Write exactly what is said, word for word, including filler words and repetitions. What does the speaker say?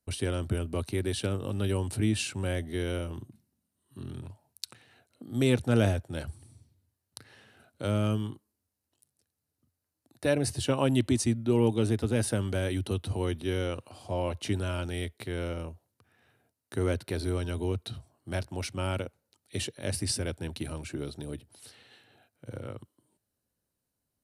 most jelen pillanatban a kérdése nagyon friss, meg miért ne lehetne? Természetesen annyi pici dolog azért az eszembe jutott, hogy ha csinálnék következő anyagot, mert most már, és ezt is szeretném kihangsúlyozni, hogy